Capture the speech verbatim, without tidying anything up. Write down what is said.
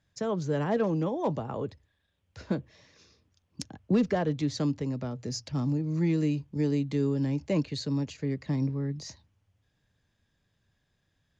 themselves that I don't know about. We've got to do something about this, Tom. We really, really do. And I thank you so much for your kind words.